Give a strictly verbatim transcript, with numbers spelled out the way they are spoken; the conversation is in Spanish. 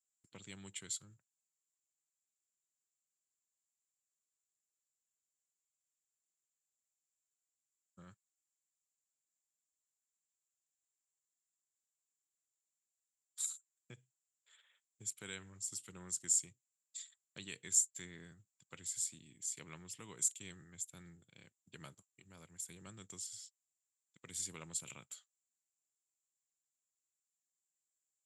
Perdía mucho eso. Ah, esperemos, esperemos que sí. Oye, este, ¿te parece si, si hablamos luego? Es que me están eh, llamando, mi madre me está llamando, entonces, ¿te parece si hablamos al rato?